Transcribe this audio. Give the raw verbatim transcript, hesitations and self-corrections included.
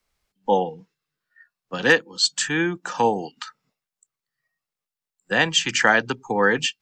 bowl, but it was too cold. Then she tried the porridge